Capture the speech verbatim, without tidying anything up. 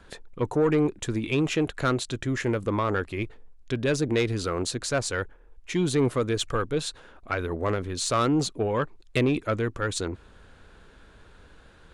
according to the ancient constitution of the monarchy, to designate his own successor, choosing for this purpose either one of his sons or any other person.